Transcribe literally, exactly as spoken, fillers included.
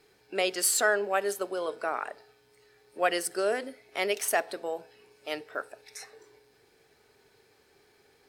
may discern what is the will of God, what is good and acceptable and perfect.